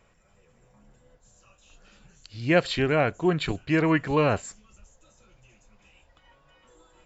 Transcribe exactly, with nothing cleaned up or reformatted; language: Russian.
я вчера окончил первый класс